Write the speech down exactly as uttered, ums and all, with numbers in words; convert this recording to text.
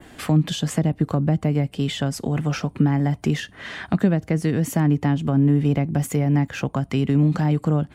Fontos a szerepük a betegek és az orvosok mellett is. A következő összeállításban nővérek beszélnek sokat érő munkájukról,